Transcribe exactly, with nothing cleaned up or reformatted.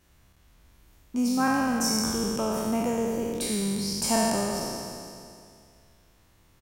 These monuments include both megalithic tombs, temples,